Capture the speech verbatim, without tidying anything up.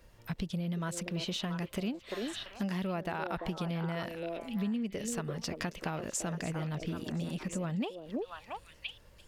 අපි ගෙනෙන මාසික විශේෂාංග අතරින් අඟහරුවාදා අපි ගෙනෙන විනිවිද සමාජ කතිකාව සමගයි දැන් අපි මේ එකතු වන්නේ.